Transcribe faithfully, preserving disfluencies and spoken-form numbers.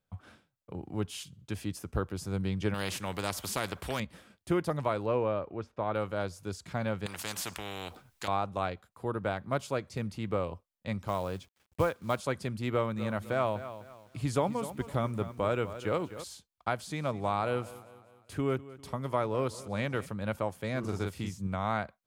which defeats the purpose of them being generational, but that's beside the point. Tua Tagovailoa was thought of as this kind of invincible, godlike quarterback, much like Tim Tebow in college, but much like Tim Tebow in the N F L, he's almost become the butt of jokes. I've seen a lot of Tua Tagovailoa slander from N F L fans as if he's not